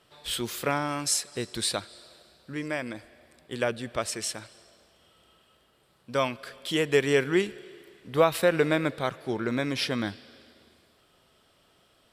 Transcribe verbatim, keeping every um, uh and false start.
souffrance et tout ça. Lui-même, il a dû passer ça. Donc, qui est derrière lui doit faire le même parcours, le même chemin.